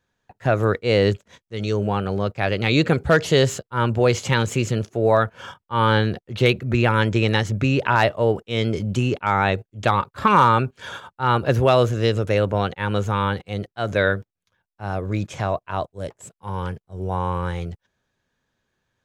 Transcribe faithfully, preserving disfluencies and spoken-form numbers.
cover is, then you'll want to look at it. Now, you can purchase um, Boys Town Season four on Jake Biondi, and that's B I O N D I dot com, um, as well as it is available on Amazon and other uh, retail outlets online.